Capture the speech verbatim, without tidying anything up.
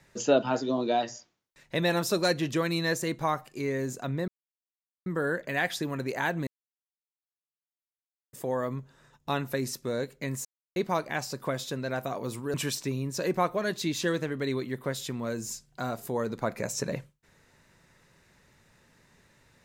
What's up? How's it going, guys? Hey, man, I'm so glad you're joining us. A P O C is a member and actually one of the admins forum on Facebook. And so A P O C asked a question that I thought was really interesting. So, A P O C, why don't you share with everybody what your question was uh, for the podcast today?